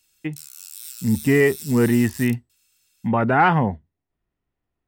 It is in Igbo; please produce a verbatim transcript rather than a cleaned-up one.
nke nwere isi. Mgbada ahụ